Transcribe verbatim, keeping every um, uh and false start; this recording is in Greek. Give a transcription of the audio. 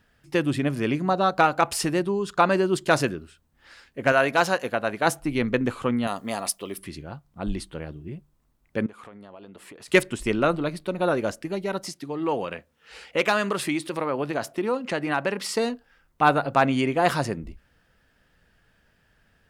Είτε τους είναι ευδελίγματα, κα, κάψετε τους, κάμετε τους, πιάσετε τους. Εκαταδικάστηκε πέντε χρόνια με αναστολή φυσικά, άλλη ιστορία τούτη. Πέντε χρόνια βάλεν το φύλλο. Σκέφτου, στην Ελλάδα τουλάχιστον καταδικαστήκα για ρατσιστικό λόγο ρε. Έκαμε προσφυγή στο Ευρωπαϊκό Δικαστήριο και την απέρριψε πανηγυρικά έχασεν τη.